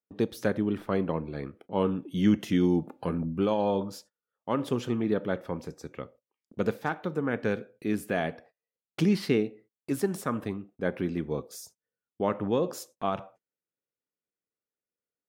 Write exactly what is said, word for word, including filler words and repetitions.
tips that you will find online, on YouTube, on blogs, on social media platforms, et cetera. But the fact of the matter is that cliche isn't something that really works. What works are